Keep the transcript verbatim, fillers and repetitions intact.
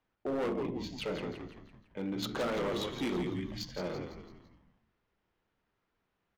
All in strength, and the sky was filled with stars.